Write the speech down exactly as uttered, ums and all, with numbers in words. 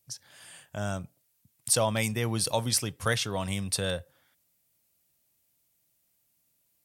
Um, so, I mean, there was obviously pressure on him to